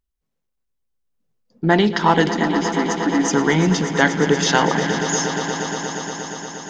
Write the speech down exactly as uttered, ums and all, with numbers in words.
Many cottage industries produce a range of decorative shell items.